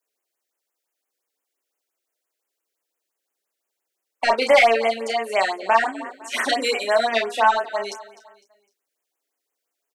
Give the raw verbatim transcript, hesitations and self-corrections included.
Ya bir de evleneceğiz yani. Ben yani inanamıyorum şu an hani